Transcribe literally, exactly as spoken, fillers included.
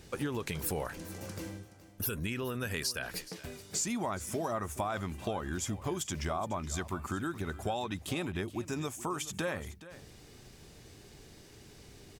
what you're looking for. The needle in the haystack. See why four out of five employers who post a job on ZipRecruiter get a quality candidate within the first day.